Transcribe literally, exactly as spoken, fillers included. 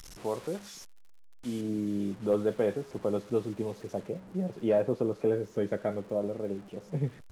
fuertes y dos D P S, que fueron los, los últimos que saqué. Y a, y a esos son los que les estoy sacando todas las reliquias.